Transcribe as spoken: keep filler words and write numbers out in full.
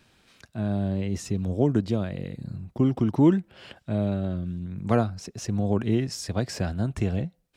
Euh, et c'est mon rôle de dire eh, cool, cool, cool. Euh, voilà, c'est, c'est mon rôle. Et c'est vrai que c'est un intérêt